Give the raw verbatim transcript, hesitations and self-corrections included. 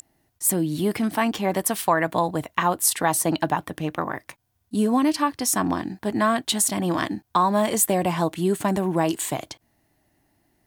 so you can find care that's affordable without stressing about the paperwork. You want to talk to someone, but not just anyone. Alma is there to help you find the right fit.